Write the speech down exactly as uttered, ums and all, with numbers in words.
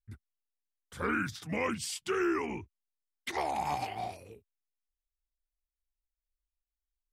Taste my steel!